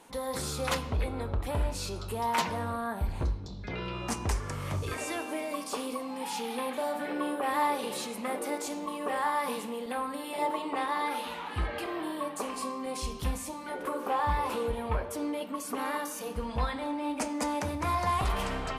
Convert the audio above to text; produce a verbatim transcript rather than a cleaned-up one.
The shape in the pants she got on. Is it really cheating if she ain't loving me right? If she's not touching me right, leaves me lonely every night. Give me attention that she can't seem to provide. Put in work to make me smile, say good morning and good night. And I like